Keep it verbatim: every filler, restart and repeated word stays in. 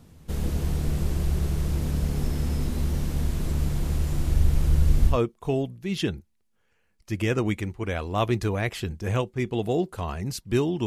Hope called Vision. Together we can put our love into action to help people of all kinds build